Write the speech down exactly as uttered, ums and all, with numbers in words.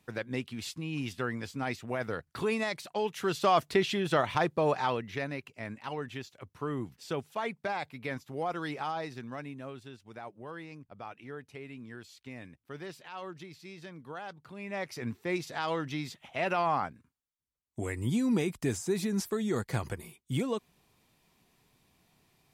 that make you sneeze during this nice weather. Kleenex Ultra Soft Tissues are hypoallergenic and allergist approved. So fight back against watery eyes and runny noses without worrying about irritating your skin. For this allergy season, grab Kleenex and face allergies head on. When you make decisions for your company, you look